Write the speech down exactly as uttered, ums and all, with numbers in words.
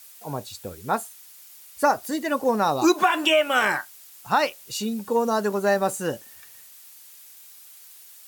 お待ちしております。さあ、続いてのコーナーは、ウーパンゲーム。はい、新コーナーでございます。